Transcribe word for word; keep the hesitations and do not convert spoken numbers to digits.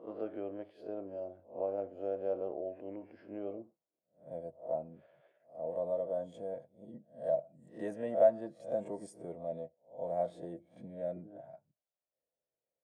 da görmek isterim yani. Bayağı güzel yerler olduğunu düşünüyorum. Evet, ben oralara bence ya, gezmeyi bence cidden çok istiyorum. Hani o her şey dünyanın